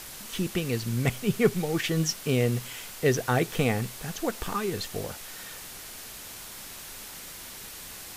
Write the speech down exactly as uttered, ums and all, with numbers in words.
keeping as many emotions in as I can. That's what pi is for.